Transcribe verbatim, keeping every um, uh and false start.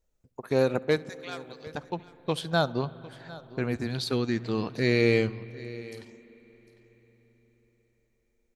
Porque de repente, claro, cuando estás co- cocinando, permíteme un segundito. eh,